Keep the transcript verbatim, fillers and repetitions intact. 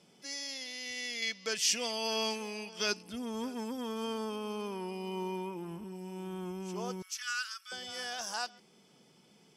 بشوق دور شد جعبه حق